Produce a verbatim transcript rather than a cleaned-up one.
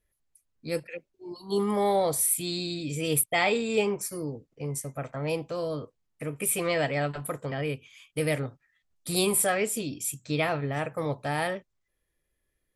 Yo creo que mínimo si, si está ahí en su, en su apartamento, creo que sí me daría la oportunidad de, de verlo. Quién sabe si, si quiera hablar como tal.